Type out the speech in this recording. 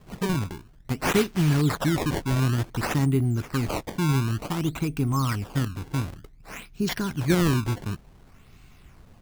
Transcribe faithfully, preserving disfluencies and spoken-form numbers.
Remember that Satan knows Jesus well enough to send in the first team and try to take him on head to head. He's got very different